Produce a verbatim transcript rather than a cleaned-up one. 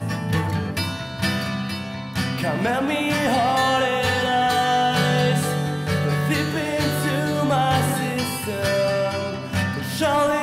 Come at me hearted eyes, deep into my system. Surely